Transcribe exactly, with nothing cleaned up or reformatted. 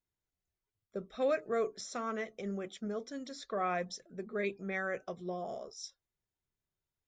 The poet wrote a sonnet in which Milton describes the great merit of laws.